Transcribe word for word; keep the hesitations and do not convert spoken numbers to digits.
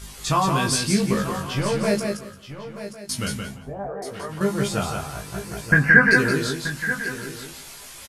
Thomas Huber, Joe Smith from Riverside. Contributors. Contributors.